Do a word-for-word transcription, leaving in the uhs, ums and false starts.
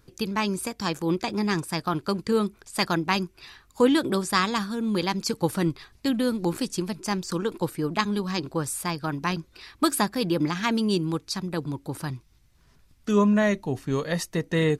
Vietinbank sẽ thoái vốn tại Ngân hàng Sài Gòn Công Thương, Sài Gòn Bank. Khối lượng đấu giá là hơn mười lăm triệu cổ phần, tương đương bốn phẩy chín phần trăm số lượng cổ phiếu đang lưu hành của Sài Gòn Bank. Mức giá khởi điểm là hai mươi nghìn một trăm đồng một cổ phần. Từ hôm nay, cổ phiếu ét tê tê